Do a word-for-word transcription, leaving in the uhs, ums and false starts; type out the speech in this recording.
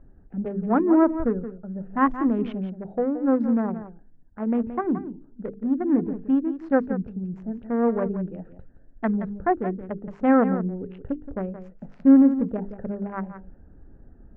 And as one more proof of the fascination of the whole Rosanella, I may tell you that even the defeated Serpentine sent her a wedding gift, and was present at the ceremony which took place as soon as the guests could arrive.